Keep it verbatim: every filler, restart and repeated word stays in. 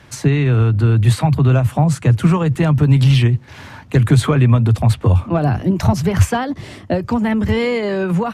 C'est euh, de, du centre de la France qui a toujours été un peu négligé, quels que soient les modes de transport. Voilà, une transversale euh, qu'on aimerait euh, voir